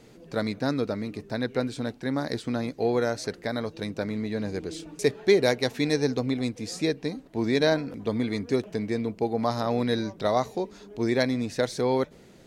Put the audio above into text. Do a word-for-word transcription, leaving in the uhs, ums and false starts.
tramitando también, que está en el plan de zona extrema, es una obra cercana a los treinta mil millones de pesos. Se espera que a fines del dos mil veintisiete pudieran, dos mil veintiocho, extendiendo un poco más aún el trabajo, pudieran iniciarse obras.